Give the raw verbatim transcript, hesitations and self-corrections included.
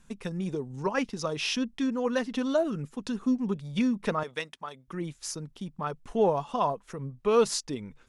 I can neither write as I should do, nor let it alone, for to whom but you can I vent my griefs, and keep my poor heart from bursting?